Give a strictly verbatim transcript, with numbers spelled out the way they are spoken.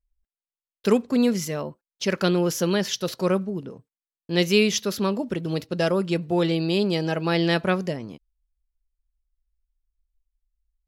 Трубку не взял. Черканул СМС, что скоро буду. Надеюсь, что смогу придумать по дороге более-менее нормальное оправдание.